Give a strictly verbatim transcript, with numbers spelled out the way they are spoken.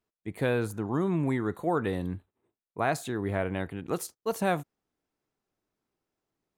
because the room we record in, last year we had an air conditioner. Let's let's have